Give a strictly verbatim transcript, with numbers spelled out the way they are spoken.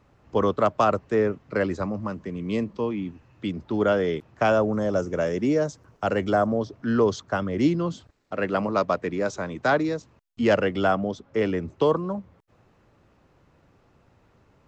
Por otra parte, realizamos mantenimiento y pintura de cada una de las graderías, arreglamos los camerinos, arreglamos las baterías sanitarias y arreglamos el entorno.